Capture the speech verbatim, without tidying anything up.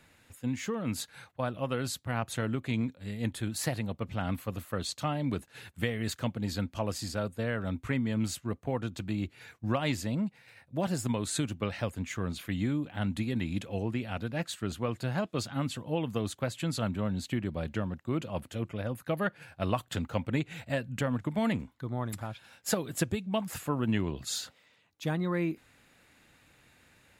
insurance, while others perhaps are looking into setting up a plan for the first time, with various companies and policies out there and premiums reported to be rising. What is the most suitable health insurance for you, and do you need all the added extras? Well, to help us answer all of those questions, I'm joined in studio by Dermot Good of Total Health Cover, a Lockton company. Uh, Dermot, good morning. Good morning, Pat. So it's a big month for renewals. January